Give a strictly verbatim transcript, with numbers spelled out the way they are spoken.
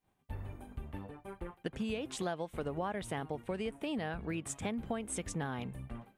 The pH level for the water sample for the Athena reads ten point six nine.